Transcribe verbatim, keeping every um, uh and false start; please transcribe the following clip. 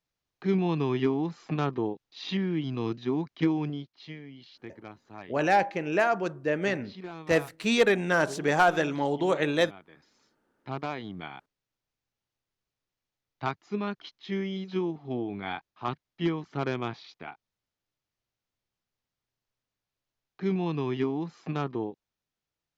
雲の様子など周囲の状況に注意してください。ولكن لا بد من تذكير الناس بهذا الموضوع الذي ただいま竜巻注意情報が発表されました。雲の様子など